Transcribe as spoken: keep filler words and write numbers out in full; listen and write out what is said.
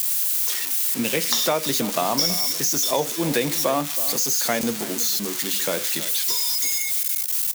In rechtsstaatlichem Rahmen ist es auch undenkbar, dass es keine Berufsmöglichkeit gibt.